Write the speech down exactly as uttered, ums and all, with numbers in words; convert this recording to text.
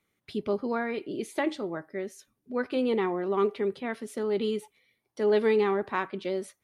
people who are essential workers working in our long-term care facilities, delivering our packages,